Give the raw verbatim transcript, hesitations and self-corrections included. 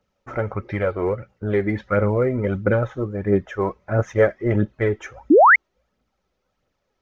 Un francotirador le disparó en el brazo derecho hacia el pecho.